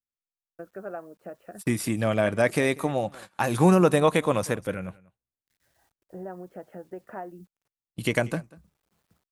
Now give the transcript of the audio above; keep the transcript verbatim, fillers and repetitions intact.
Conozcas a la muchacha. Sí, sí, no, la verdad quedé como, alguno lo tengo que conocer, pero no. La muchacha es de Cali. ¿Y qué canta?